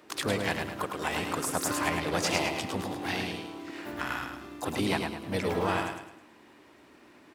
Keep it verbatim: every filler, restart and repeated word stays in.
ช่วยกันกดไลค์กด ซับสไครบ์ หรือว่าแชร์คลิปของผมให้คนที่ยังไม่รู้ว่า